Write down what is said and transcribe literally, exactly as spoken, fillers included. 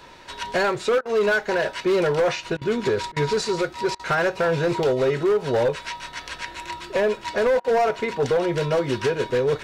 And I'm certainly not going to be in a rush to do this, because this is a, this kind of turns into a labor of love. And an awful lot of people don't even know you did it. They look